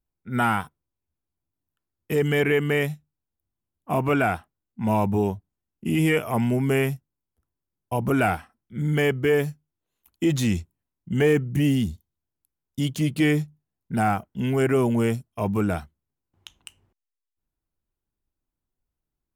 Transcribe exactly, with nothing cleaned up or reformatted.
na emereme ọbụla ma ọ bụ ihe omume ọbụla mmebe iji mebi ikike na nnwere onwe ọbụla.